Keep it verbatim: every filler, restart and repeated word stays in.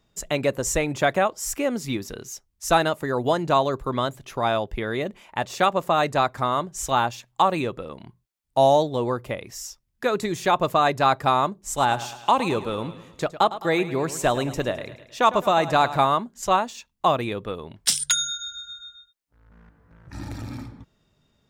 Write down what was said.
and get the same checkout Skims uses. Sign up for your one dollar per month trial period at shopify.com slash audioboom. All lowercase. Go to shopify.com slash audioboom to upgrade your selling today. Shopify.com slash audioboom.